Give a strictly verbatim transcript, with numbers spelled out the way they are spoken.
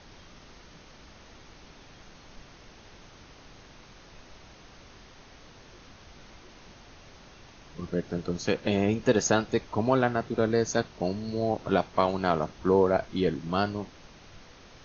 Correcto, entonces es interesante cómo la naturaleza, cómo la fauna, la flora y el humano